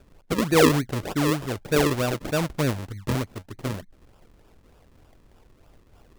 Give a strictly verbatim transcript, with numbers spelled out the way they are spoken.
Every day we conceive or carry out some plan to benefit the kingdom.